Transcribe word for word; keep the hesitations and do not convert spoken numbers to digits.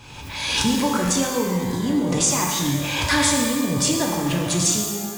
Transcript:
你不可揭露你姨母的下体，她是你母亲的骨肉之亲。